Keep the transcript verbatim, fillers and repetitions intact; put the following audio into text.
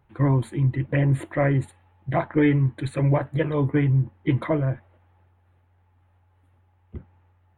Grows in the dense striae, dark green to somewhat yellow-green in color.